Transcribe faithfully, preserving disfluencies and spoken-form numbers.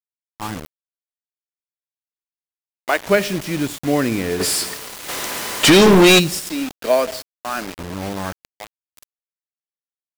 My question to you this morning is, do we see God's timing in all our lives?